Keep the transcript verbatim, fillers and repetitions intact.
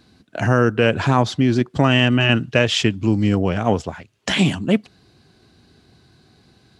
heard that house music playing, man, that shit blew me away. I was like, damn, they